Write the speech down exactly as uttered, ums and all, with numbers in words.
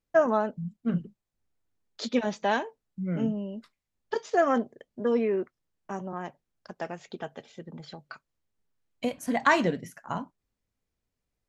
さんはうん。聞きました？ううん。ん。トチさんはどういう、あの、あ方が好きだったりするんでしょうか？え、それアイドルですか？